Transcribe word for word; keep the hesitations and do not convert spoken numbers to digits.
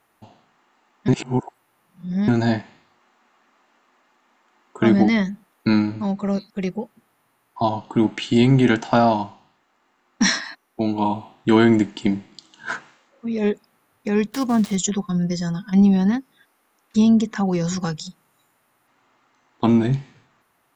이런 식으로 음. 는 해. 그리고 그러면은, 음, 어, 그러, 그리고, 아, 그리고 비행기를 타야 뭔가 여행 느낌. 뭐 열, 열두 번 제주도 가면 되잖아. 아니면은, 비행기 타고 여수 가기. 맞네.